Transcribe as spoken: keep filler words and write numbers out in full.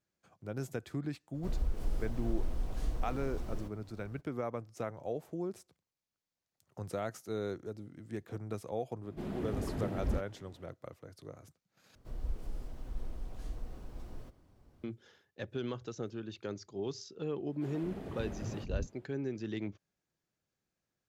Und dann ist es natürlich gut, wenn du alle, also wenn du zu deinen Mitbewerbern sozusagen aufholst und sagst, äh, also wir können das auch und oder das sozusagen als Einstellungsmerkmal vielleicht sogar hast. Apple macht das natürlich ganz groß äh, oben hin, weil sie es sich leisten können, denn sie legen